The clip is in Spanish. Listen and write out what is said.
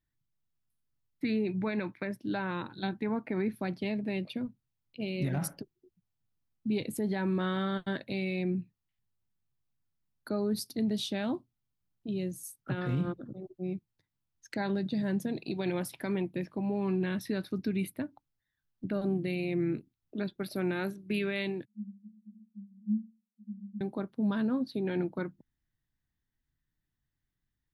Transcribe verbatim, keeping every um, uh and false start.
Sí, bueno, pues la, la última que vi fue ayer, de hecho. Eh, ¿Ya? estu- vi- se llama em, Ghost in the Shell y Ok. está eh, Scarlett Johansson. Y bueno, básicamente es como una ciudad futurista donde em, las personas viven en un cuerpo humano, sino en un cuerpo